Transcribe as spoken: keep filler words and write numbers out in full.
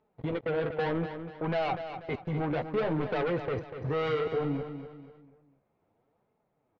tiene que ver con una estimulación muchas veces de un